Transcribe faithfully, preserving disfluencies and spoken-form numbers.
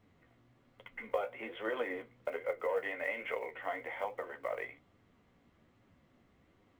But he's really a, a guardian angel trying to help everybody.